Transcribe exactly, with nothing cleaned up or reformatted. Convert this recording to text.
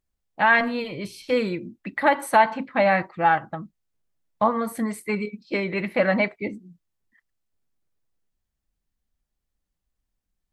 Yani şey birkaç saat hep hayal kurardım. Olmasını istediğim şeyleri falan hep göz